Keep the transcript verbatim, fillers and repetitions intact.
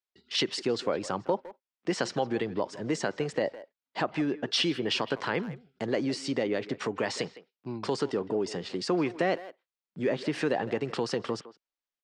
ship skills, for example. These are small building blocks, and these are things that help you achieve in a shorter time and let you see that you're actually progressing mm. closer to your goal, essentially. So with that, you actually feel that I'm getting closer and closer